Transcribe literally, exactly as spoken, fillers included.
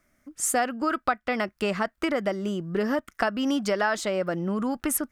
ಸರ್ಗುರ್ ಪಟ್ಟಣಕ್ಕೆ ಹತ್ತಿರದಲ್ಲಿ ಬೃಹತ್ ಕಬಿನಿ ಜಲಾಶಯವನ್ನು ರೂಪಿಸುತ್ತದೆ.